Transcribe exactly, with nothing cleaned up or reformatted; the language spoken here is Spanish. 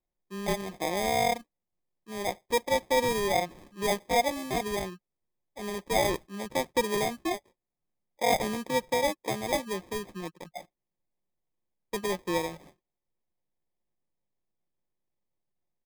Anatar. La otras células viajaron en avión, en el cual muchas turbulencias, o en un crucero con alas de seis metros. ¿Qué prefieres?